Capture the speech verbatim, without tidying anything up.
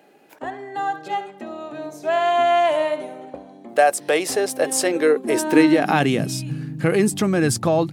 That's bassist and singer Estrella Arias. Her instrument is called